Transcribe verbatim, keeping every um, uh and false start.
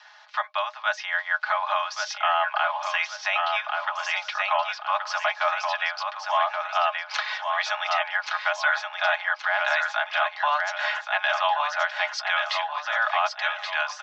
From both of us here, your co-hosts, um, I will say thank you for listening to Recall These Books. So my co-host today was Pu Wang, um, recently tenured professor uh, here at Brandeis. I'm John Plotz, and as always, our thanks go to Claire Ogden, who does